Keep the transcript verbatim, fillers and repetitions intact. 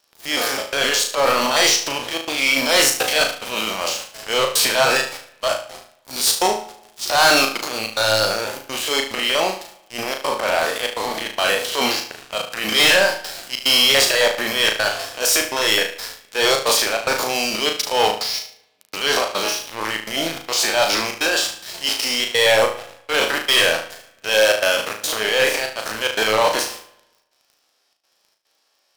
es para mais estúdio e mais adiante todos nós. A velocidade começou, está no, no seu embrião e não é para parar, é para continuar. Somos a primeira e esta é a primeira Assembleia da Velocidade com dois povos, dois lados do Rio Minho, Velocidades Unidas, e que é a primeira da Península Ibérica, a primeira da Europa.